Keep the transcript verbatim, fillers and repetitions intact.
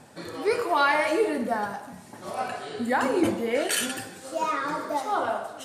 Be quiet, you did that. Yeah, you did. Yeah, I'll do it. Shut up.